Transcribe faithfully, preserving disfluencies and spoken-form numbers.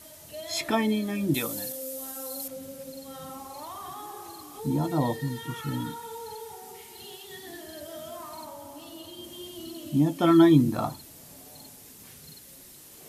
視界にいないんだよね。嫌だわ、ほんとそういうの。見当たらないんだ。